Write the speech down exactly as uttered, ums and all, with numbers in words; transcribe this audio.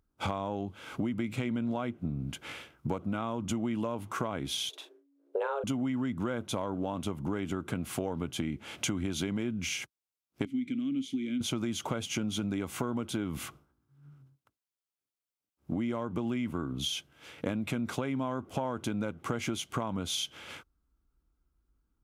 how we became enlightened. But now do we love Christ? Now do we regret our want of greater conformity to his image? If we can honestly answer these questions in the affirmative, we are believers and can claim our part in that precious promise.